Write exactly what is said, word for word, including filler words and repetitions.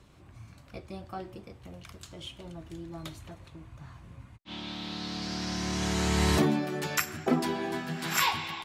Ito yung Colgate at yung toothbrush ko. Maglilinis na po tayo.